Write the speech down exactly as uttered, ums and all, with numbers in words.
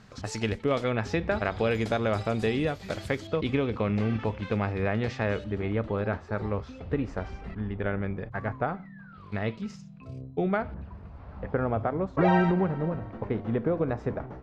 Así que les pego acá una Z para poder quitarle bastante vida. Perfecto. Y creo que con un poquito más de daño ya debería poder hacer los trizas, literalmente. Acá está. Una X. Pumba. Espero no matarlos. No, no, no mueran, no mueran. Ok, y le pego con la Z.